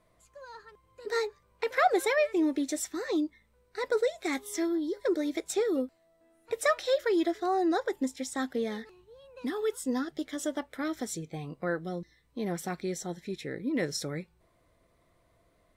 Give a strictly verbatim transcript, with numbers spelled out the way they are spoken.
But I promise everything will be just fine. I believe that, so you can believe it too. It's okay for you to fall in love with Mister Sakuya. No, it's not because of the prophecy thing. Or, well, you know, Sakuya saw the future. You know the story.